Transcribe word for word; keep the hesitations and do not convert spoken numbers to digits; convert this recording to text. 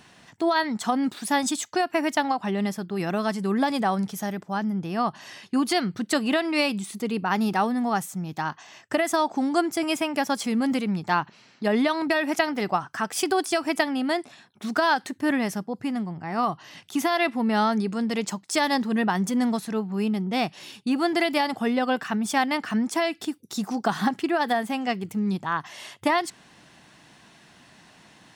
또한 전 부산시 축구협회 회장과 관련해서도 여러 가지 논란이 나온 기사를 보았는데요. 요즘 부쩍 이런 류의 뉴스들이 많이 나오는 것 같습니다. 그래서 궁금증이 생겨서 질문드립니다. 연령별 회장들과 각 시도 지역 회장님은 누가 투표를 해서 뽑히는 건가요? 기사를 보면 이분들이 적지 않은 돈을 만지는 것으로 보이는데 이분들에 대한 권력을 감시하는 감찰 기구가 필요하다는 생각이 듭니다. 대한